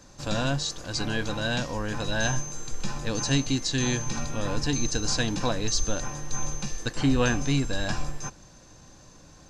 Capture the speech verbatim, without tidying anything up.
first, as in over there or over there, it will take you to, well, it'll take you to the same place, but the key won't be there.